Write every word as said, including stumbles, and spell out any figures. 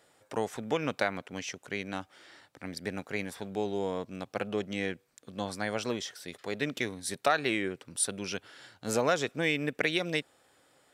Про футбольну тему, тому що Україна, прям збірна України з футболу напередодні одного з найважливіших своїх поєдинків з Італією, там все дуже залежить. Ну і неприємний